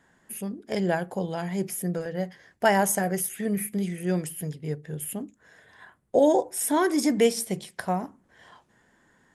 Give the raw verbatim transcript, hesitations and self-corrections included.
Eller, kollar hepsini böyle bayağı serbest suyun üstünde yüzüyormuşsun gibi yapıyorsun. O sadece beş dakika.